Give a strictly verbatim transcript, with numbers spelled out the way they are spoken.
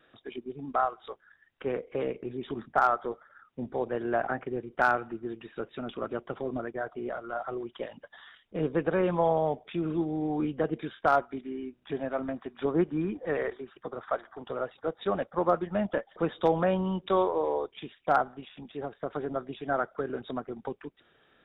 una specie di rimbalzo che è il risultato un po' del, anche dei ritardi di registrazione sulla piattaforma legati al, al weekend. E vedremo più, i dati più stabili generalmente giovedì, eh, lì si potrà fare il punto della situazione. Probabilmente questo aumento oh, ci, sta, ci sta facendo avvicinare a quello insomma, che un po' tutti